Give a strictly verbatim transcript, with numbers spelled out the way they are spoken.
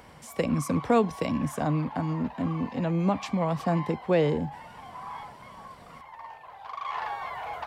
things and probe things and, and, and in a much more authentic way.